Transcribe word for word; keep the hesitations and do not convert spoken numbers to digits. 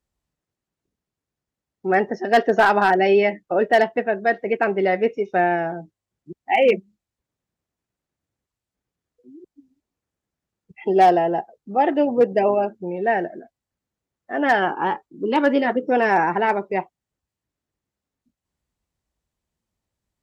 ما انت شغال تصعبها عليا، فقلت الففك بقى، انت جيت عند لعبتي فعيب. لا لا لا، برضه بتدوخني، لا لا لا. انا ع- اللعبه دي لعبتي وانا هلعبك فيها.